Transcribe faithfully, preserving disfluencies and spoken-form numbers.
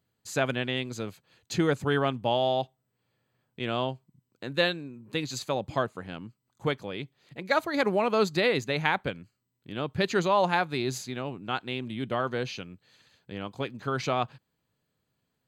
seven innings of two or three run ball, you know, and then things just fell apart for him quickly. And Guthrie had one of those days. They happen. You know, pitchers all have these, you know, not named Yu Darvish and, you know, Clayton Kershaw.